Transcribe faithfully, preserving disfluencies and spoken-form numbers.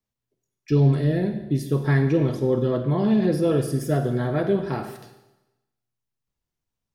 جمعه بیست و پنجم خرداد ماه هزار و سیصد و نود و هفت